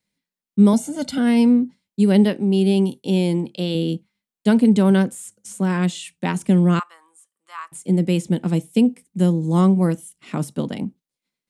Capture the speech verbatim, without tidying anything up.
Most of the time, you end up meeting in a Dunkin' Donuts slash Baskin Robbins that's in the basement of, I think, the Longworth House building.